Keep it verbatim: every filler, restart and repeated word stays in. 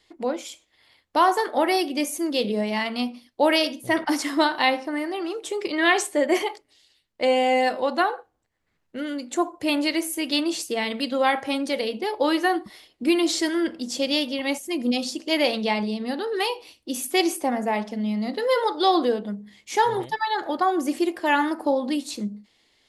Boş. Bazen oraya gidesim geliyor yani. Oraya gitsem acaba erken uyanır mıyım? Çünkü üniversitede e, odam hmm, çok penceresi genişti, yani bir duvar pencereydi. O yüzden gün ışığının içeriye girmesini güneşlikle de engelleyemiyordum ve ister istemez erken uyanıyordum ve mutlu oluyordum. Şu Hı an hı. muhtemelen odam zifiri karanlık olduğu için.